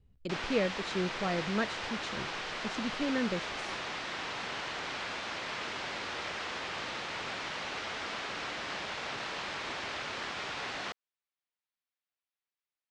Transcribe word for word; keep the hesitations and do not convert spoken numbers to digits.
It appeared that she required much teaching, and she became ambitious.